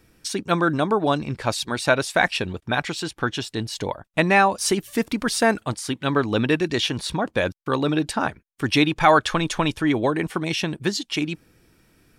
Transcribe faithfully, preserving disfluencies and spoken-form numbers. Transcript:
Sleep Number, number one in customer satisfaction with mattresses purchased in-store. And now, save fifty percent on Sleep Number limited edition smart beds for a limited time. For J D Power twenty twenty-three award information, visit J D